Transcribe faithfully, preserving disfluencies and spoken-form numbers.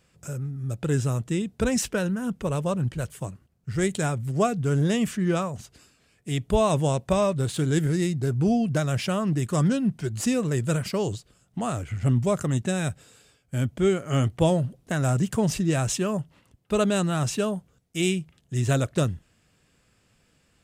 euh, me présenter, principalement pour avoir une plateforme. Je veux être la voix de l'influence et pas avoir peur de se lever debout dans la Chambre des communes pour dire les vraies choses. Moi, je me vois comme étant un peu un pont dans la réconciliation, Première Nation et les Allochtones.